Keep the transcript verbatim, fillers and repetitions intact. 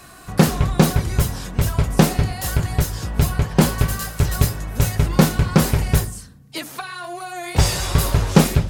If I were you